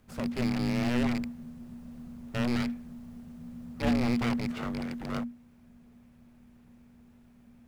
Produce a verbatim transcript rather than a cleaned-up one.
ศพพิมพ์มันน้อยลงเห็นไหมเรื่องนั้นกลายเป็นข่าวใหญ่ไปแล้ว